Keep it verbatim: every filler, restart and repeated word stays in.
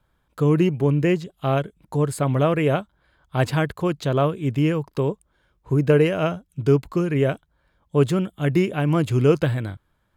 ᱠᱟᱹᱣᱰᱤ ᱵᱚᱱᱫᱮᱡ ᱟᱨ ᱠᱚᱨ ᱥᱟᱢᱲᱟᱣ ᱨᱮᱭᱟᱜ ᱟᱡᱷᱟᱴ ᱠᱚ ᱪᱟᱞᱟᱣ ᱤᱫᱤᱭ ᱚᱠᱛᱚ ᱦᱩᱭ ᱫᱟᱲᱮᱭᱟᱜᱼᱟ ᱫᱟᱹᱵᱽᱠᱚ ᱨᱮᱭᱟᱜ ᱳᱡᱚᱱ ᱟᱹᱰᱤ ᱟᱭᱢᱟ ᱡᱷᱩᱞᱟᱹᱣ ᱛᱟᱦᱮᱱᱟ ᱾